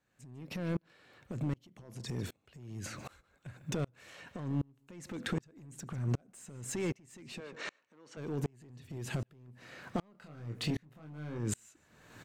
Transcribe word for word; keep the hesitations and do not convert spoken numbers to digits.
You can uh, make it positive, please. And, uh, on Facebook, Twitter, Instagram, that's uh, C eighty-six Show, and also all these interviews have been archived. You can find those